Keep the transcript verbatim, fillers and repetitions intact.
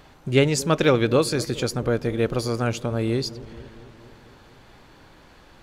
Я не смотрел видосы, если честно, по этой игре. Я просто знаю, что она есть.